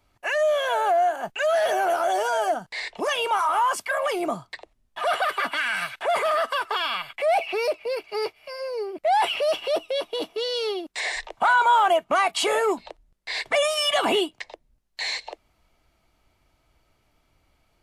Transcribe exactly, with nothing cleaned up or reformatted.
Uh, uh, Lima, Oscar Lima. I'm on it, Black Shoe. Speed of heat.